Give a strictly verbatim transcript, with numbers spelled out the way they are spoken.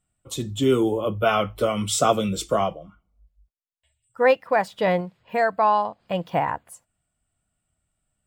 to do about um, solving this problem? Great question. Hairball and cats.